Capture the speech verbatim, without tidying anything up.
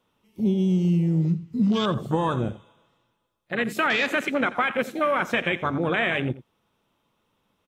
e uma fora. Era de só essa segunda parte, o senhor acerta aí com a mula, é aí no...